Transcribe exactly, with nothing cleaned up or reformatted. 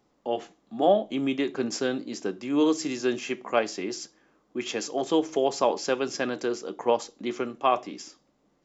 Of more immediate concern is the dual citizenship crisis, which has also forced out seven senators across different parties.